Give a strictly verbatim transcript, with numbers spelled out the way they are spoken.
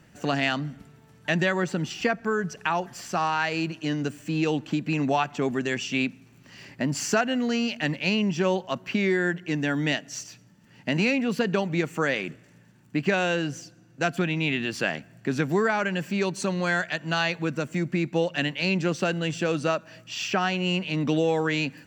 Bethlehem, and there were some shepherds outside in the field keeping watch over their sheep. And suddenly an angel appeared in their midst. And the angel said, don't be afraid, because that's what he needed to say. Because if we're out in a field somewhere at night with a few people and an angel suddenly shows up shining in glory